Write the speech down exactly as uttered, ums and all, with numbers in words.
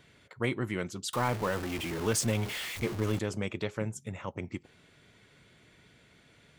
Rate, review, and subscribe wherever you do your listening. It really does make a difference in helping people